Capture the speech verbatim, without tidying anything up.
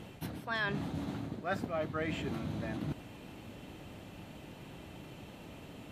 Flown. Less vibration then.